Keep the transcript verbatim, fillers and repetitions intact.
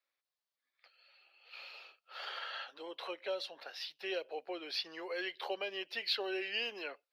D'autres cas sont à citer à propos de signaux électromagnétiques sur les lignes.